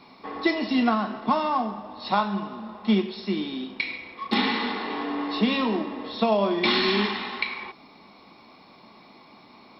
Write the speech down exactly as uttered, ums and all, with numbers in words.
正是難拋陳劫時，潮水。